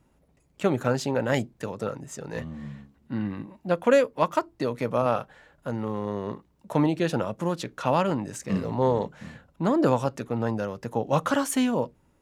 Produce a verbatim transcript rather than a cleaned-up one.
興味関心がないってことなんですよね、うんうん、だこれ分かっておけばあのコミュニケーションのアプローチが変わるんですけれども、うんうんうん、なんで分かってくんないんだろうってこう分からせよう